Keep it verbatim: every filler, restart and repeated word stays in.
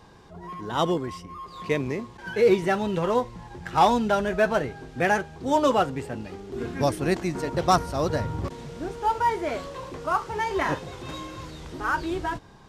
লাভও বেশি। কেমনে? এই যেমন ধরো খাওন দাওনের ব্যাপারে বেড়ার কোনো বাজ বিচার নাই, বছরে তিন চারটে বাচ্চাও দেয়।